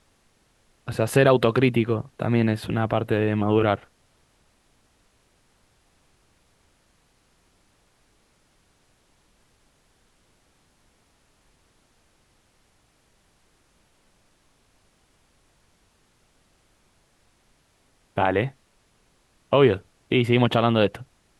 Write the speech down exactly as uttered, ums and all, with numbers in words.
O sea, ser autocrítico también es una parte de madurar. Dale, obvio. Y seguimos charlando de esto.